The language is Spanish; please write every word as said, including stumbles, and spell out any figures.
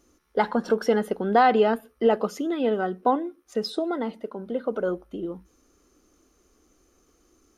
Las construcciones secundarias, la cocina y el galpón se suman a este complejo productivo.